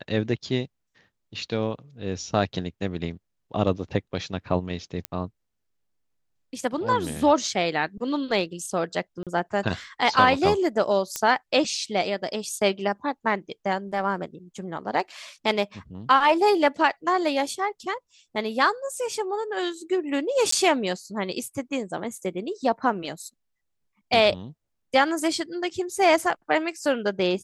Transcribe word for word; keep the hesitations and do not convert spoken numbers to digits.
Evdeki işte o e, sakinlik, ne bileyim, arada tek başına kalma isteği falan İşte bunlar olmuyor ya. zor şeyler. Bununla ilgili soracaktım zaten. Heh, E, sor bakalım. aileyle de olsa eşle ya da eş sevgili partnerden devam edeyim cümle olarak. Yani Hı hı. aileyle partnerle yaşarken yani yalnız yaşamanın özgürlüğünü yaşayamıyorsun. Hani istediğin zaman istediğini yapamıyorsun. Hı E, hı. Yalnız yaşadığında kimseye hesap vermek zorunda değilsin.